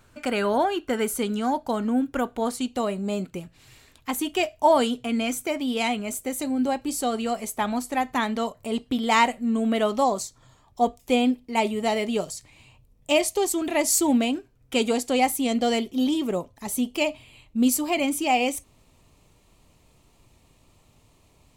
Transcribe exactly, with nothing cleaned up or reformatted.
Te creó y te diseñó con un propósito en mente. Así que hoy, en este día, en este segundo episodio, estamos tratando el pilar número dos, obtén la ayuda de Dios. Esto es un resumen que yo estoy haciendo del libro, así que mi sugerencia es